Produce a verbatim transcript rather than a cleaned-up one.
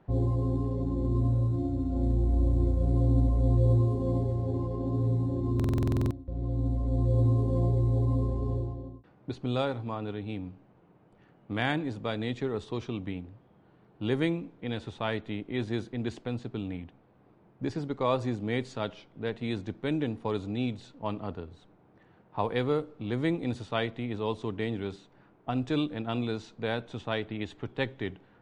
Bismillahirrahmanirrahim. Man is by nature a social being. Living in a society is his indispensable need. This is because he is made such that he is dependent for his needs on others. However, living in society is also dangerous until and unless that society is protected